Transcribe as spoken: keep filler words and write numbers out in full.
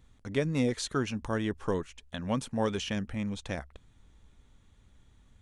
Again the excursion party approached, and once more the champagne was tapped.